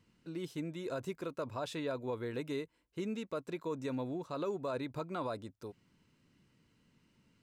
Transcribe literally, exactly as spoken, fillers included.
ಲಿ ಹಿಂದಿ ಅಧಿಕೃತ ಭಾಷೆಯಾಗುವ ವೇಳೆಗೆ ಹಿಂದಿ ಪತ್ರಿಕೋದ್ಯಮವು ಹಲವು ಬಾರಿ ಭಗ್ನವಾಗಿತ್ತು.